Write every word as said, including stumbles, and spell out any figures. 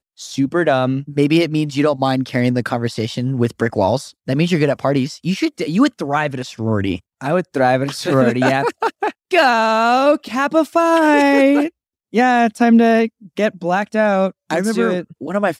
super dumb. Maybe it means you don't mind carrying the conversation with brick walls. That means you're good at parties. You should. You would thrive at a sorority. I would thrive at a sorority. Yeah. Go Kappa Phi. Yeah, time to get blacked out. Let's I remember one of my